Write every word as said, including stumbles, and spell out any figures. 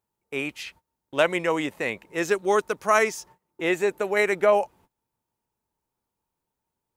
H. Let me know what you think. Is it worth the price? Is it the way to go?